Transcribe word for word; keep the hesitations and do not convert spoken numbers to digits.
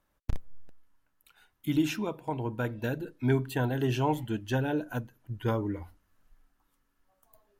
Il échoue à prendre Bagdad mais obtient l'allégeance de Jalal ad-Dawla.